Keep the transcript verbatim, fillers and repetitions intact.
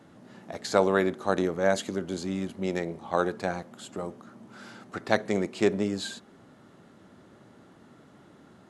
accelerated cardiovascular disease, meaning heart attack, stroke, protecting the kidneys,